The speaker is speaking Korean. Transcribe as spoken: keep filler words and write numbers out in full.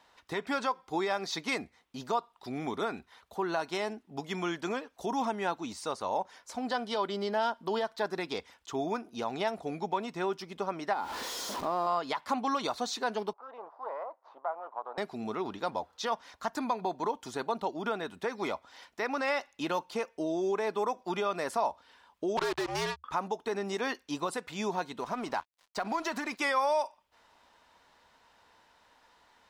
대표적 보양식인 이것 국물은 콜라겐, 무기물 등을 고루 함유하고 있어서 성장기 어린이나 노약자들에게 좋은 영양 공급원이 되어주기도 합니다. 어, 약한 불로 여섯 시간 정도 끓인 후에 지방을 걷어낸 국물을 우리가 먹죠. 같은 방법으로 두세 번 더 우려내도 되고요. 때문에 이렇게 오래도록 우려내서 오래된 일, 반복되는 일을 이것에 비유하기도 합니다. 자, 문제 드릴게요.